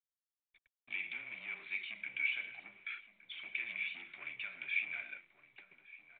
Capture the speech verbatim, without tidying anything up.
Les deux meilleures équipes de chaque groupe sont qualifiées pour les quarts de finale.